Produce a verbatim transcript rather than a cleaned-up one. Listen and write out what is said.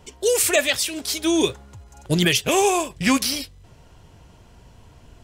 Ouf, la version de Kidou. On imagine... Oh, Yogi.